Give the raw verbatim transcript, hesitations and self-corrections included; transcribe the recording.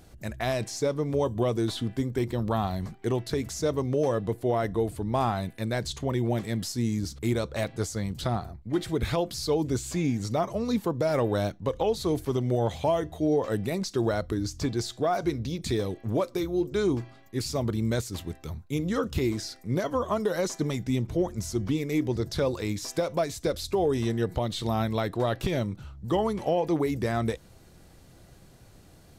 and add seven more brothers who think they can rhyme. It'll take seven more before I go for mine, and that's twenty-one M Cs ate up at the same time, which would help sow the seeds not only for battle rap, but also for the more hardcore or gangster rappers to describe in detail what they will do if somebody messes with them. In your case, never underestimate the importance of being able to tell a step-by-step story in your punchline like Rakim, going all the way down to